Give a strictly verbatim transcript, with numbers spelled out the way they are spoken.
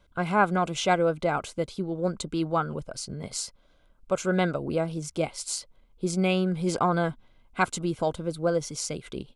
I have not a shadow of doubt that he will want to be one with us in this. But remember, we are his guests. His name, his honor, have to be thought of as well as his safety.